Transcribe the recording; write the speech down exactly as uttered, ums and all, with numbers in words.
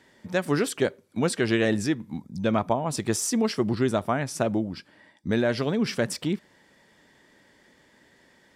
Il faut juste que, moi, ce que j'ai réalisé de ma part, c'est que si moi, je fais bouger les affaires, ça bouge. Mais la journée où je suis fatigué,